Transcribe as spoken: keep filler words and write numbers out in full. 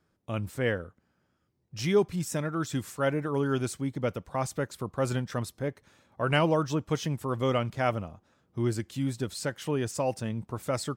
unfair. G O P senators who fretted earlier this week about the prospects for President Trump's pick are now largely pushing for a vote on Kavanaugh, who is accused of sexually assaulting Professor